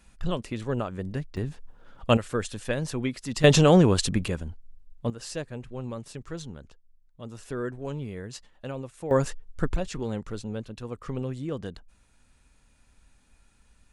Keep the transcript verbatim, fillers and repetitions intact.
Penalties were not vindictive. On a first offense, a week's detention only was to be given. On the second, one month's imprisonment. On the third, one year's, and on the fourth, perpetual imprisonment until the criminal yielded.